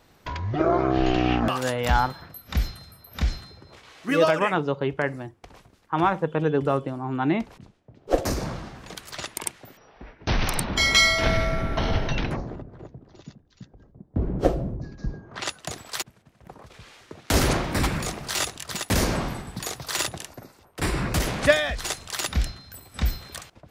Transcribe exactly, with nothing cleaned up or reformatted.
अरे यार ये कटवा ना जो कहीं पैड में हमारे से पहले देख दावती हूं ना हमने